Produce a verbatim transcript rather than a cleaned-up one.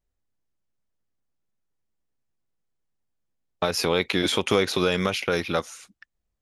Ouais, c'est vrai que surtout avec son dernier match là, avec la, f-